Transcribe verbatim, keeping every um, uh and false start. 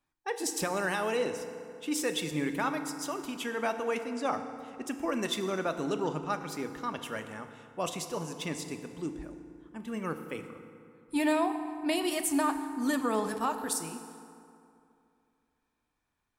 I'm just telling her how it is. She said she's new to comics, so I'm teaching her about the way things are. It's important that she learn about the liberal hypocrisy of comics right now, while she still has a chance to take the blue pill. I'm doing her a favor. You know, maybe it's not liberal hypocrisy.